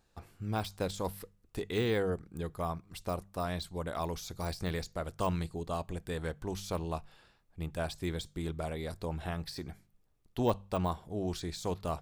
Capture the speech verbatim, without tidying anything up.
Masters of the Air, joka starttaa ensi vuoden alussa kahdeskymmenesneljäs päivä tammikuuta Apple T V Plusalla, niin tämä Steven Spielberg ja Tom Hanksin tuottama uusi sota